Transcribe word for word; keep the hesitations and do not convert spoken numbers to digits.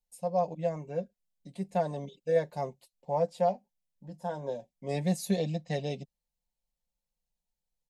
Sabah uyandı. İki tane mide yakan t- poğaça, bir tane meyve suyu elli T L'ye gitti.